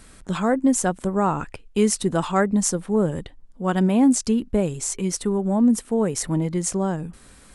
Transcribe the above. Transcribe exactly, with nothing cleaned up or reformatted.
The hardness of the rock is to the hardness of wood what a man's deep bass is to a woman's voice when it is low.